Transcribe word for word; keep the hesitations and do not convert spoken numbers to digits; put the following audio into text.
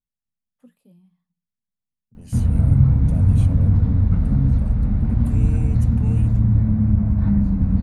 Por quê? Deixa eu anotar, deixa eu anotar. Porque, tipo,